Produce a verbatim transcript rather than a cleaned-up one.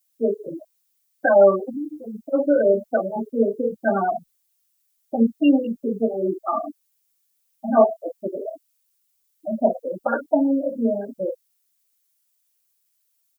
So he's been so good, so we'll see if he's going to continue to do um, helpful to them. Okay, so the first thing again is